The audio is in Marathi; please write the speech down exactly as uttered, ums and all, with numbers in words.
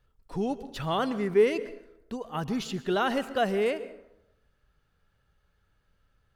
खूप छान विवेक! तू आधी शिकला आहेस का हे?